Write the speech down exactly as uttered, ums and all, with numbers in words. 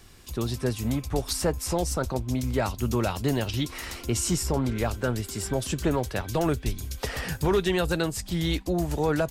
aux États-Unis pour sept cent cinquante milliards de dollars d'énergie et six cents milliards d'investissements supplémentaires dans le pays. Volodymyr Zelensky ouvre la